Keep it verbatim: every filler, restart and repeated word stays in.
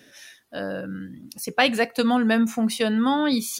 Euh, c'est pas exactement le même fonctionnement. Ici,